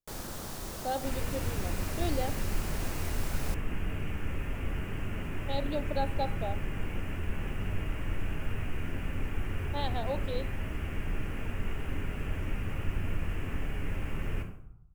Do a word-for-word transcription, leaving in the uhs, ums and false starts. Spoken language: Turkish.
Daha birlikte bulmadım. Şöyle. He biliyorum, Franz Kafka. He he okey.